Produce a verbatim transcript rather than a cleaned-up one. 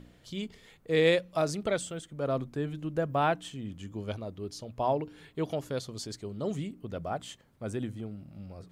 que é, as impressões que o Beraldo teve do debate de governador de São Paulo. Eu confesso a vocês que eu não vi o debate, mas ele viu um, uma,